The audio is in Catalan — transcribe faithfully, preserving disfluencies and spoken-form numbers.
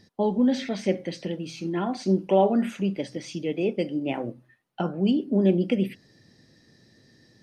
Algunes receptes tradicionals inclouen fruites de cirerer de guineu, avui una mica difícils.